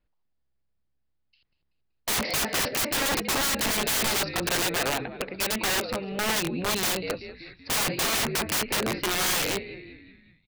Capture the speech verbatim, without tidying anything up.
Los controles, ¿verdad? Porque aquí en Ecuador son muy, muy lentos. Sobre todo en paquetes, no se